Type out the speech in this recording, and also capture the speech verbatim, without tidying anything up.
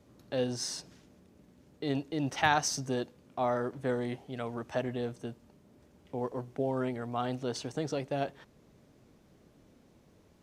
as in in tasks that are very, you know, repetitive, that or, or boring or mindless or things like that.